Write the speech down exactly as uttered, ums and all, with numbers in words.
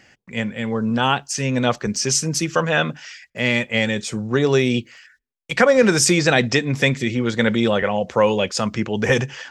and, and we're not seeing enough consistency from him. And, and it's really coming into the season. I didn't think that he was going to be like an all pro, like some people did,